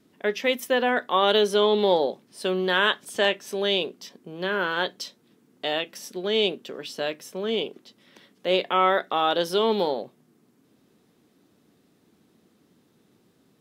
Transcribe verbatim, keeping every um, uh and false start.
are traits that are autosomal, so not sex-linked, not X-linked or sex-linked. They are autosomal.